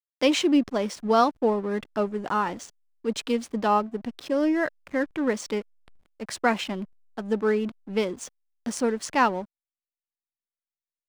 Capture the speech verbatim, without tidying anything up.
They should be placed well forward over the eyes, which gives the dog the peculiar characteristic expression of the breed, viz., a sort of scowl.